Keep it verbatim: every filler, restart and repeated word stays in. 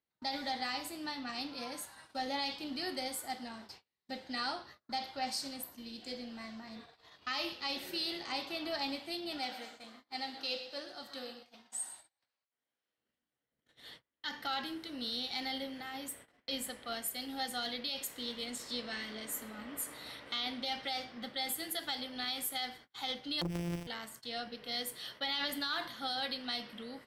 that would arise in my mind is whether I can do this or not. But now that question is deleted in my mind. I, I feel I can do anything and everything, and I'm capable of doing things. According to me, an alumni is a person who has already experienced G Y L S once, and their pre- the presence of alumni have helped me last year, because when I was not heard in my group,